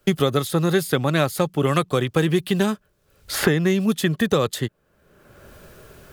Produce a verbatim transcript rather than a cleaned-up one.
ଏହି ପ୍ରଦର୍ଶନରେ ସେମାନେ ଆଶା ପୂରଣ କରିପାରିବେ କି ନା, ସେ ନେଇ ମୁଁ ଚିନ୍ତିତ ଅଛି।